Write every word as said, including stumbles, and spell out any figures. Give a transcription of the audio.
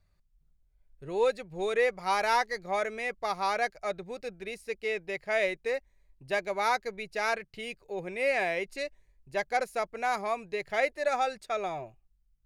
रोज भोरे भाड़ाक घरमे पहाड़क अद्भुत दृश्यकेँ देखैत जगबाक विचार ठीक ओहने अछि जकर सपना हम देखैत रहल छलहुँ।